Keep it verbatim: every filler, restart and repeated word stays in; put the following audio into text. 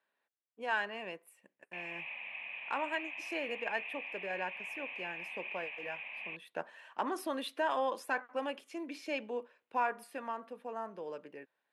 Yani, evet, eee, ama, hani, şeyle bir al çok da bir alakası yok yani sopayla sonuçta. Ama sonuçta o saklamak için bir şey bu pardösü, manto falan da olabilir.